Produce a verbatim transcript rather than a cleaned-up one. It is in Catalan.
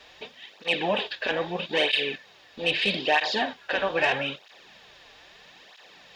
Ni bord que no bordegi, ni fill d'ase que no brami.